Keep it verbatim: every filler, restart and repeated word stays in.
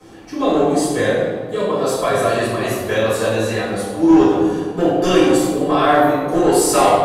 De uma longa espera, e é uma das paisagens mais belas já desenhadas por Oda. Montanhas, uma árvore colossal,